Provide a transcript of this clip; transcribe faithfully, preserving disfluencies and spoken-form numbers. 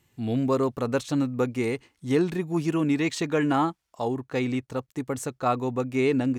ಮುಂಬರೋ ಪ್ರದರ್ಶನದ್ ಬಗ್ಗೆ ಎಲ್ರಿಗೂ ಇರೋ ನಿರೀಕ್ಷೆಗಳ್ನ ಅವ್ರ್ ಕೈಲಿ ತೃಪ್ತಿಪಡ್ಸಕ್ಕಾಗೋ ಬಗ್ಗೆ ನಂಗ್